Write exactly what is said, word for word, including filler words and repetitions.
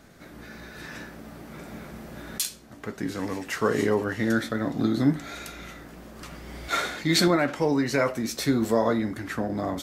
I put these in a little tray over here so I don't lose them. Usually when I pull these out, these two volume control knobs